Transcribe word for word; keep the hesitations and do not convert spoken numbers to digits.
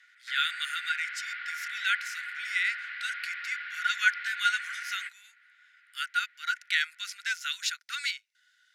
या महामारीची तिसरी लाट संपलीये तर किती बरं वाटतंय मला म्हणून सांगू. आता परत कॅम्पसमध्ये जाऊ शकतो मी.